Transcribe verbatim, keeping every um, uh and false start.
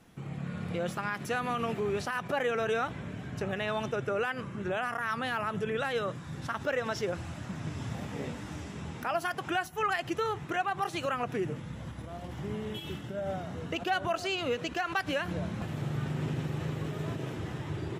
Ya setengah jam mau nunggu. Ya sabar ya lur ya. Jengene wong dodolan alhamdulillah rame alhamdulillah ya. Sabar ya Mas ya. Kalau satu gelas full kayak gitu berapa porsi kurang lebih itu? Kurang lebih tiga. Tiga porsi, tiga empat ya? Iya.